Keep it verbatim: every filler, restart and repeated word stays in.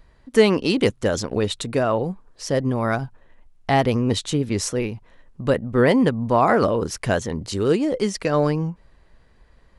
"Thing Edith doesn't wish to go," said Nora, adding mischievously, "but Brenda Barlow's cousin Julia is going."